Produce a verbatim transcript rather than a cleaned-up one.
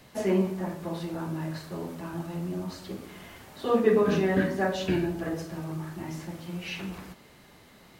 Tak pozývame aj k stolu Pánovej milosti. V službe Božie začneme predstavom Najsvätejším.